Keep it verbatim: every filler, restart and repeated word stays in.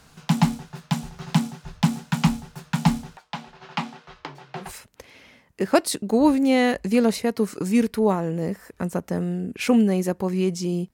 Choć głównie wieloświatów wirtualnych, a zatem szumnej zapowiedzi